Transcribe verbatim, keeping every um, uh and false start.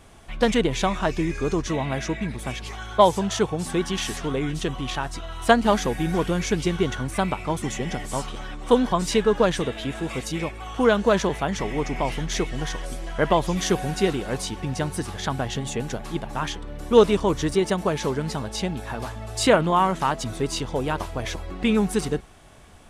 但这点伤害对于格斗之王来说并不算什么。暴风赤红随即使出雷云阵必杀技，三条手臂末端瞬间变成三把高速旋转的刀片，疯狂切割怪兽的皮肤和肌肉。突然，怪兽反手握住暴风赤红的手臂，而暴风赤红借力而起，并将自己的上半身旋转一百八十度，落地后直接将怪兽扔向了千米开外。切尔诺阿尔法紧随其后压倒怪兽，并用自己的